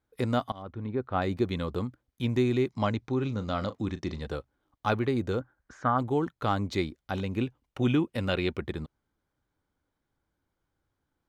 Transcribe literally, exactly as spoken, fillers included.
എന്ന ആധുനിക കായിക വിനോദം ഇന്ത്യയിലെ മണിപ്പൂരിൽ നിന്നാണ് ഉരുത്തിരിഞ്ഞത്, അവിടെ ഇത് സാഗോൾ കാങ്ജെയ് അല്ലെങ്കിൽ പുലു എന്നറിയപ്പെട്ടിരുന്നു.